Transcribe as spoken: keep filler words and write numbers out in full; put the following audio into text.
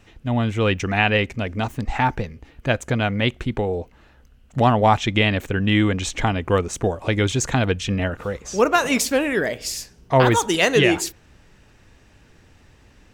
No one's really dramatic. Like nothing happened that's going to make people want to watch again if they're new and just trying to grow the sport. Like it was just kind of a generic race. What about the Xfinity race? Always, I thought the end of yeah. the Xfinity